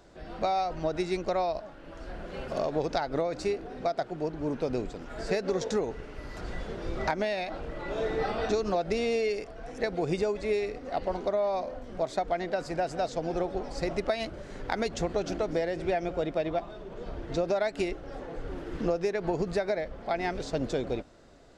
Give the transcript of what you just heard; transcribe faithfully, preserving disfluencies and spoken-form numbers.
बा मोदीजी बहुत आग्रह अच्छी ताकू बहुत गुरुत्व देउछन से दृष्टि आम जो नदी रे बोही जाऊँगी आपणकर वर्षा पानीटा सीधा सीधा समुद्र को से आम छोट छोट बैरेज भी आम कर जो द्वारा कि नदी रे बहुत जगह पानी आम संचय कर।